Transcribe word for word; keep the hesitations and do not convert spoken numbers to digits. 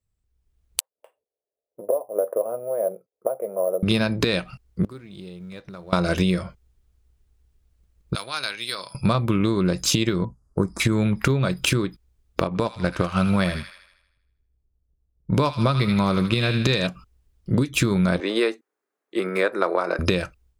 Bok latuka angwen ma kingolo gin adek gurye inget lawal aryo. Lawal aryo ma bulu lacido ocung tung acuc pa bok latuka angwen. Bok ma kingolo gin adek gucung aryec inget lawal adek.